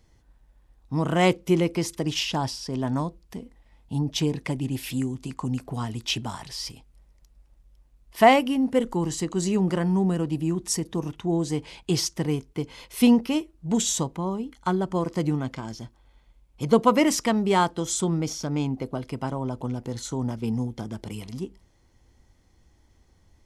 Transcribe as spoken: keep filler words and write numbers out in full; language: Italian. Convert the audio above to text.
Un rettile che strisciasse la notte in cerca di rifiuti con i quali cibarsi. Fagin percorse così un gran numero di viuzze tortuose e strette, finché bussò poi alla porta di una casa e, dopo aver scambiato sommessamente qualche parola con la persona venuta ad aprirgli,